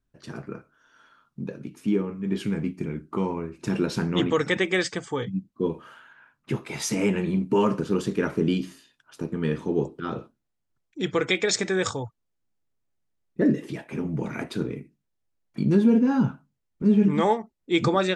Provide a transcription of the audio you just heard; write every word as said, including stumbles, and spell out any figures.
charla de adicción, eres un adicto al alcohol, charlas ¿Y por qué anónimas. te crees que fue? Digo, yo qué sé, no me importa, solo sé que era feliz hasta que me dejó botado. ¿Y por qué crees que te dejó? Él decía que era un borracho de... Y no es verdad, no es verdad. No. ¿Y cómo has llegado